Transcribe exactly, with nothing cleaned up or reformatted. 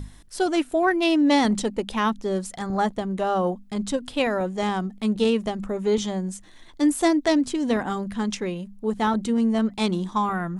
So they four-named men took the captives and let them go, and took care of them, and gave them provisions, and sent them to their own country, without doing them any harm.